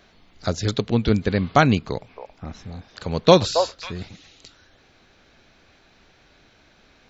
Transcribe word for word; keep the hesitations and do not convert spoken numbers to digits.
a cierto punto entré en pánico, como todos. Sí.